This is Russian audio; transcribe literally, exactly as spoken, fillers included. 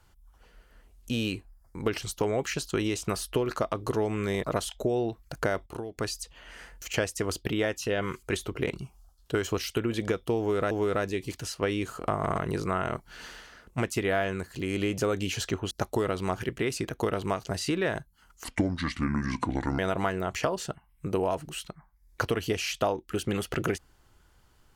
и большинством общества есть настолько огромный раскол, такая пропасть в части восприятия преступлений. То есть вот что люди готовы ради каких-то своих, не знаю, материальных или идеологических, такой размах репрессий, такой размах насилия. В том числе люди, с которыми я нормально общался до августа, которых я считал плюс-минус прогрессивными.